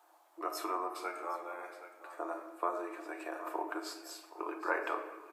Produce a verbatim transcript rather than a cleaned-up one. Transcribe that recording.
That's what it looks like on there. Kind of fuzzy because I can't focus. It's really bright out.